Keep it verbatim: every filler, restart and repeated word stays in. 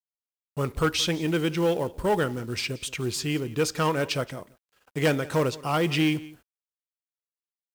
when purchasing individual or program memberships to receive a discount at checkout. Again, that code is I G